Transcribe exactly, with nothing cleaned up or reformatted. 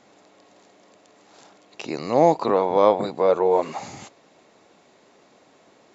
кино кровавый барон